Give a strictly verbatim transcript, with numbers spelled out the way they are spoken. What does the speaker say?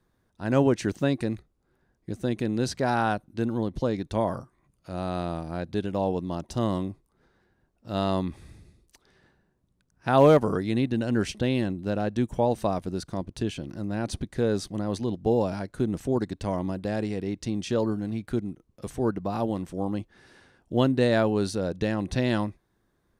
I know what you're thinking. You're thinking, this guy didn't really play guitar. Uh, I did it all with my tongue. Um, however, you need to understand that I do qualify for this competition, and that's because when I was a little boy, I couldn't afford a guitar. My daddy had eighteen children, and he couldn't afford to buy one for me. One day I was uh, downtown,